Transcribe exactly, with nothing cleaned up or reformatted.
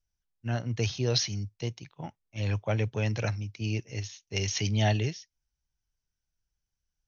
una- un tejido sintético en el cual le pueden transmitir este, señales